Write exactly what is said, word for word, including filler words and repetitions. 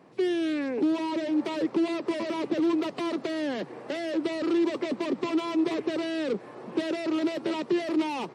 cuarenta y cuatro de la segunda parte. El derribo que Fortunando a Serer. Serer le mete la pierna.